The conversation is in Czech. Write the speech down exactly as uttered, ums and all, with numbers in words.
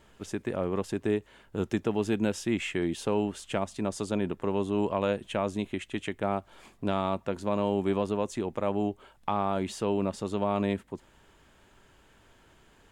City a Eurocity. Tyto vozy dnes již jsou z části nasazeny do provozu, ale část z nich ještě čeká na takzvanou vyvazovací opravu a jsou nasazovány v pod...